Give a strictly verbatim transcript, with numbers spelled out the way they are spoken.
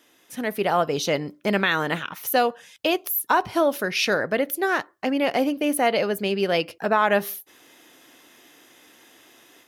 six hundred feet of elevation in a mile and a half. So it's uphill for sure, but it's not, I mean, I think they said it was maybe like about a